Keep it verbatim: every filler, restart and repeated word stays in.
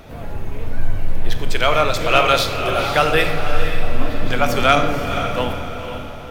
Escuchen ahora las palabras del alcalde de la ciudad, don